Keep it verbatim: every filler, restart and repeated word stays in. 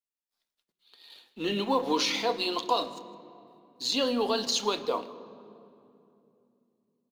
Nenwa bu uceḥḥiḍ yenqeḍ, ziɣ yuɣal-d swadda.